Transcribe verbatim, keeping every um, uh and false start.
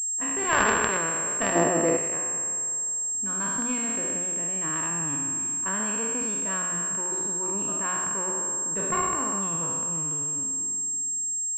No, nasmějeme to zní tady náramně, ale někdy si říkáme spolu s úvodní otázkou, dopad to zní vlastně líbí.